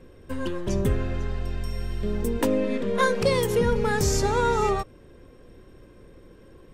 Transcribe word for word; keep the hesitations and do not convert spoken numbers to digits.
I'll give you my soul.